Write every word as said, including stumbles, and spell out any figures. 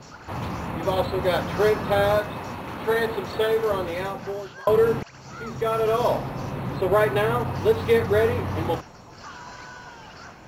You've also got tread tabs, transom saver on the outboard motor. He's got it all. So right now, let's get ready and we'll